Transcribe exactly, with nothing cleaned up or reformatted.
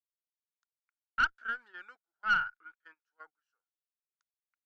Apra mmienu gu hɔ a mpentoa gu so.